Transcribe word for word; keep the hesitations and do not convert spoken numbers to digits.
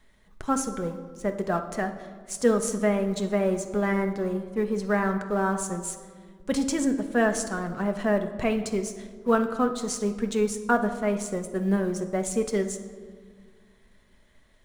"Possibly," said the doctor, still surveying Gervase blandly through his round glasses. "But it isn't the first time I have heard of painters who unconsciously produce other faces than those of their sitters."